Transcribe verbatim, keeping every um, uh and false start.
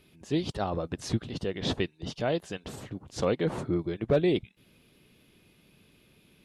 Hinsicht, aber bezüglich der Geschwindigkeit sind Flugzeuge Vögeln überlegen.